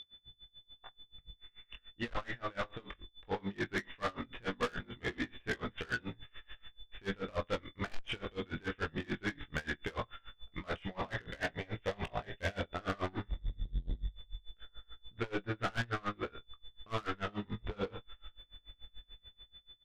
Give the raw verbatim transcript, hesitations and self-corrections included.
You know, you have to pull music from Tim Burton's movies to insert and see that all the matchup of the different musics made it feel much more like a Batman film. I like that. Um, the design on the on um, the